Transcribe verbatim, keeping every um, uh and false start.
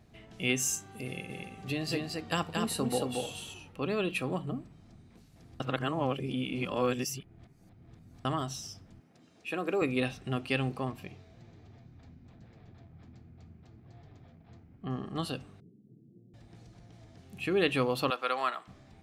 es... Eh, Gensek... Ah, ¿por qué ah, hizo vos? vos? Podría haber hecho vos, ¿no? Atracanova y, y O L C. Nada más. Yo no creo que quieras no quiera un confi. Mm, no sé. Yo hubiera hecho vos sola, pero bueno.